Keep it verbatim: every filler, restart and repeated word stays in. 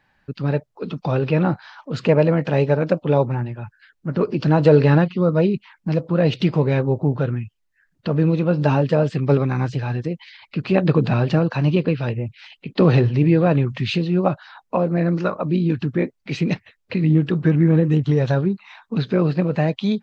तो तुम्हारे को जो कॉल किया ना, उसके पहले मैं ट्राई कर रहा था पुलाव बनाने का, बट वो इतना जल गया ना कि वो भाई मतलब पूरा स्टिक हो गया है वो कुकर में. तो अभी मुझे बस दाल चावल सिंपल बनाना सिखा देते, क्योंकि यार देखो दाल चावल खाने के कई फायदे हैं. एक तो हेल्दी भी होगा, न्यूट्रिशियस भी होगा. और मैंने मतलब अभी यूट्यूब पे किसी ने यूट्यूब पर भी मैंने देख लिया था अभी, उस पे उसने बताया कि